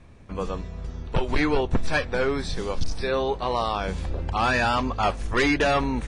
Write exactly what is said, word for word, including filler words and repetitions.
them, but we will protect those who are still alive. I am a freedom